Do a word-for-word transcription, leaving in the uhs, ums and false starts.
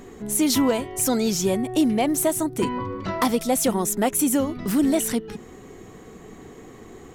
ses jouets, son hygiène et même sa santé. Avec l'assurance Maxiso, vous ne laisserez plus